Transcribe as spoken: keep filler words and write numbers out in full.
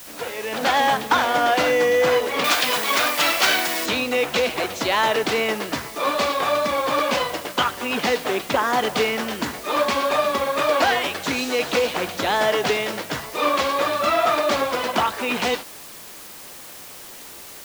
जीने के है चार दिन, बाकी है बेकार दिन। जीने के है चार दिन, बाकी है